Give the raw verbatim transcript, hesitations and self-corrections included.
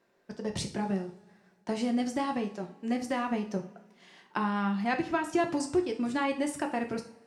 pro tebe připravil. Takže nevzdávej to, nevzdávej to. A já bych vás chtěla povzbudit, možná i dneska tady prostě